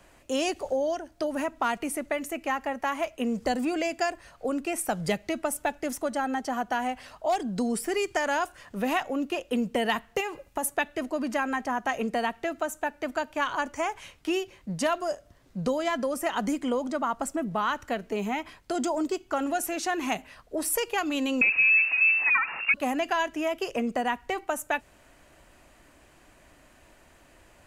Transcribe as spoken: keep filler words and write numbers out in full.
एक और तो वह पार्टिसिपेंट से क्या करता है, इंटरव्यू लेकर उनके सब्जेक्टिव पर्सपेक्टिव्स को जानना चाहता है, और दूसरी तरफ वह उनके इंटरैक्टिव पर्सपेक्टिव को भी जानना चाहता है। इंटरैक्टिव पर्सपेक्टिव का क्या अर्थ है कि जब दो या दो से अधिक लोग जब आपस में बात करते हैं तो जो उनकी कन्वर्सेशन है उससे क्या मीनिंग, कहने का अर्थ यह है कि इंटरैक्टिव पर्सपेक्टिव